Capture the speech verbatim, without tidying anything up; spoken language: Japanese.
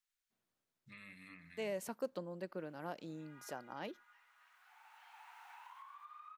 うんうんうん、でサクッと飲んでくるならいいんじゃない？